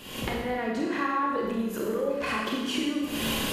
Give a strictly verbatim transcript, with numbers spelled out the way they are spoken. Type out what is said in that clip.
And then I do have these little Pachy Cube